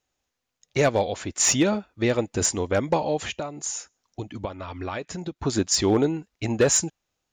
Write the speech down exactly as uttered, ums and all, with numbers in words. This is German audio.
Er war Offizier während des Novemberaufstands und übernahm leitende Positionen in dessen